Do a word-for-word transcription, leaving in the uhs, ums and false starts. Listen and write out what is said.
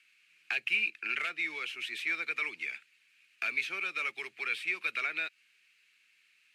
Aquí, Ràdio Associació de Catalunya, emissora de la Corporació Catalana